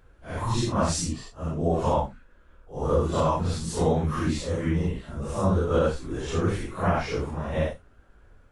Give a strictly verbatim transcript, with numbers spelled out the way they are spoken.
I quitted my seat and walked on, although the darkness and storm increased every minute, and the thunder burst with a terrific crash over my head.